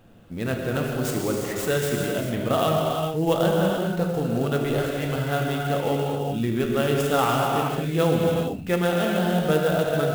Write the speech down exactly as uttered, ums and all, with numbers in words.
من التنفس والإحساس بأن امرأة هو أنكم تقومون بأخذ مهامي كأم لبضع ساعات في اليوم، كما أنها بدأت من